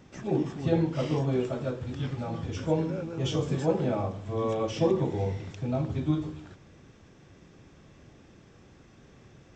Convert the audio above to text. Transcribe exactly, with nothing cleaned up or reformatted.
Ну, тем, которые хотят прийти к нам пешком, еще сегодня в Шойгово к нам придут